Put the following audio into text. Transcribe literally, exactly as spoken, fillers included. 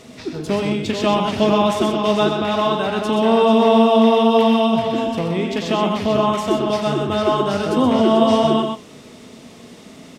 تویی که شاه خراسان بود برادر تو، تویی که شاه خراسان بود برادر تو.